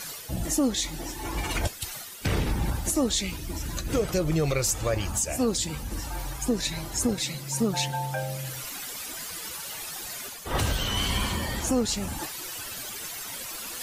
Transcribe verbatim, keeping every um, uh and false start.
Слушай. Слушай. Кто-то в нем растворится. Слушай. Слушай, слушай, слушай. Слушай.